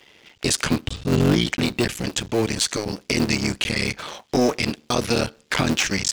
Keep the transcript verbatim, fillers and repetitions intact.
is completely different to boarding school in the U K or in other countries.